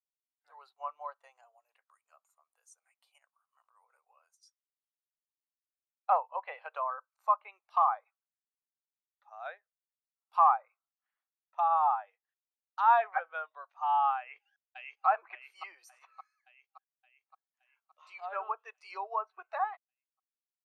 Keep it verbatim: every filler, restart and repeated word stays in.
There was one more thing I wanted to bring up from this, and I can't remember what it was. Oh, okay, Hadar. Fucking pie. Pie? Pie. Pie. I remember pie. I'm confused. Do you know what the deal was with that?